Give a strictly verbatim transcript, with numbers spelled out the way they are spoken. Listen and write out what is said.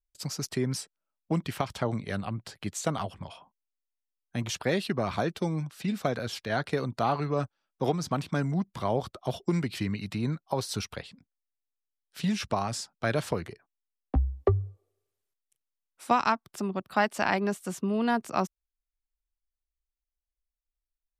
Systems und die Fachtagung Ehrenamt geht es dann auch noch. Ein Gespräch über Haltung, Vielfalt als Stärke und darüber, warum es manchmal Mut braucht, auch unbequeme Ideen auszusprechen. Viel Spaß bei der Folge. Vorab zum Rotkreuz-Ereignis des Monats aus